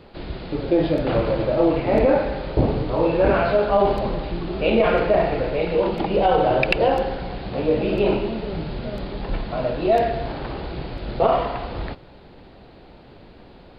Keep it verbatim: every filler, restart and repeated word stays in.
سسبنشن يبقى اول حاجه اقول ان انا عشان اوصل كاني عملتها كده كاني قلت دي اوت على كده هي دي ان على دي صح؟